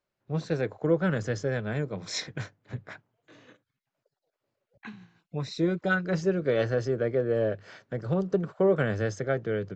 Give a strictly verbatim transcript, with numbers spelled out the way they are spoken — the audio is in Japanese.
もしかしたら心からの優しさじゃないのかもしれない。なんか、もう習慣化してるから優しいだけで、なんか本当に心からの優しさかって言われると